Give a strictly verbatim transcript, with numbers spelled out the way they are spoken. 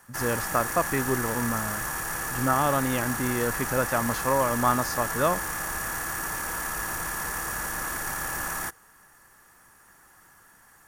زير ستارت اب يقول لهم جماعه راني عندي فكره تاع مشروع منصه كذا،